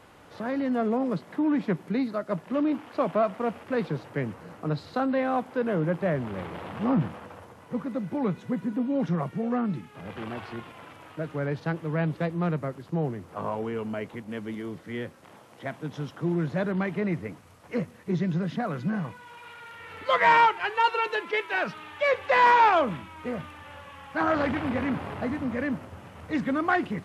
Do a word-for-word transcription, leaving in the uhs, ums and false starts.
Sailing along as cool as you please, like a blooming top up for a pleasure spin on a Sunday afternoon at Henley. Blimey, look at the bullets whipping the water up all round him. I hope he makes it. That's where they sank the Ramsgate motorboat this morning. Oh, we'll make it, never you fear. Chap that's as cool as that'll make anything. Yeah, he's into the shallows now. Look out! Another of the jitters! Get down! Yeah. No, no, they didn't get him. They didn't get him. He's going to make it.